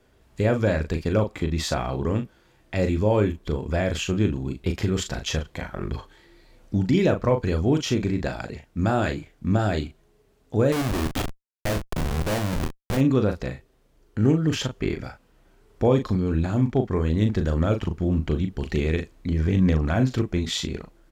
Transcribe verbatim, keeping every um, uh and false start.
e avverte che l'occhio di Sauron è rivolto verso di lui e che lo sta cercando. Udì la propria voce gridare: mai, mai, o è inutile, vengo, vengo da te. Non lo sapeva. Poi, come un lampo proveniente da un altro punto di potere, gli venne un altro pensiero.